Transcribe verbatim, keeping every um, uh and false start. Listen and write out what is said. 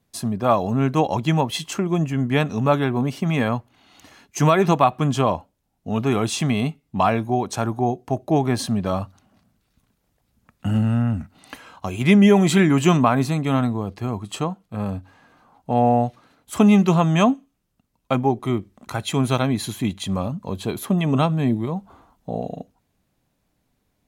있습니다. 오늘도 어김없이 출근 준비한 음악 앨범이 힘이에요. 주말이 더 바쁜 저 오늘도 열심히 말고 자르고 볶고 오겠습니다. 음, 아, 일 인 미용실 요즘 많이 생겨나는 것 같아요. 그렇죠? 예. 어, 손님도 한 명? 아니 뭐 그 같이 온 사람이 있을 수 있지만 어차피 손님은 한 명이고요. 어,